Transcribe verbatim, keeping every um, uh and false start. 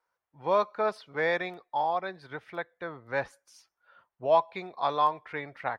Workers wearing orange reflective vests walking along train tracks.